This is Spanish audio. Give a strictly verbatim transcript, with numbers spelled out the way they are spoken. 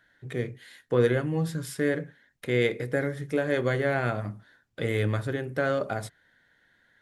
que podríamos hacer que este reciclaje vaya eh, más orientado a